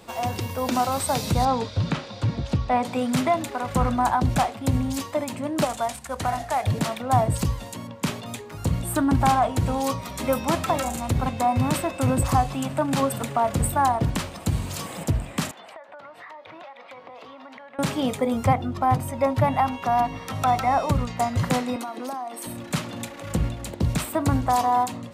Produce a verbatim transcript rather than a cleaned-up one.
Rafael itu merosot jauh. Rating dan performa Amka kini terjun bebas ke peringkat lima belas. Sementara itu, debut tayangan perdana Setulus Hati tembus empat besar. Setulus Hati R C T I menduduki peringkat empat, sedangkan Amka pada urutan ke lima belas. Sementara